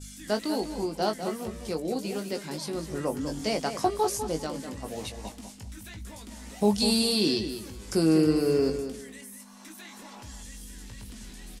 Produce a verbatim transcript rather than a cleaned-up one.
나도 그 나 별로 이렇게 옷 이런 데 관심은 별로 없는데 나 컨버스 매장 좀 가보고 싶어. 거기 그